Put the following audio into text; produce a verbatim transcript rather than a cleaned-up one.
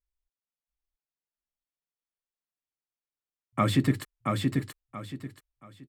Architekt, Architekt, Architekt, Architekt.